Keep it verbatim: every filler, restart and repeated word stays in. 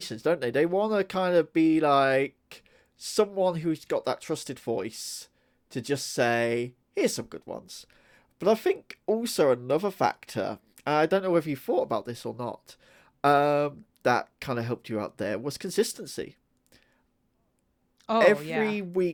don't they? They want to kind of be like someone who's got that trusted voice to just say, here's some good ones. But I think also another factor, I don't know whether you thought about this or not, um, that kind of helped you out there was consistency. Oh, Every yeah. week